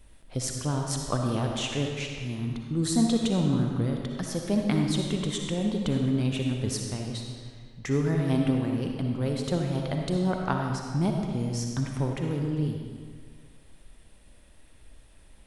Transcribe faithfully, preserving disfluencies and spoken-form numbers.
His clasp on the outstretched hand loosened until Margaret, as if in answer to the stern determination of his face, drew her hand away and raised her head until her eyes met his unfalteringly.